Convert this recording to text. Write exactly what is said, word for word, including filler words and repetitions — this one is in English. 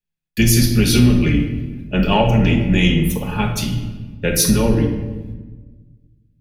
This is presumably an alternate name for Hatti, that's Snorri.